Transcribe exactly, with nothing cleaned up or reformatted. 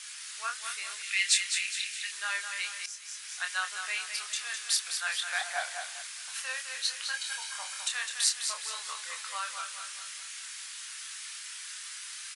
One field bears wheat and no peas, another beans or turnips but no tobacco. A third bears a plentiful crop of turnips but will not bear clover.